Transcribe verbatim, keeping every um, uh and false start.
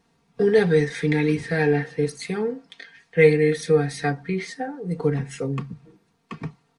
Una vez finalizada la cesión, regresó a Saprissa de corazón.